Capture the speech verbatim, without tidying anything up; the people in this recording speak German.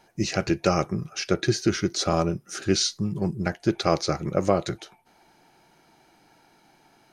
Ich hatte Daten, statistische Zahlen, Fristen und nackte Tatsachen erwartet.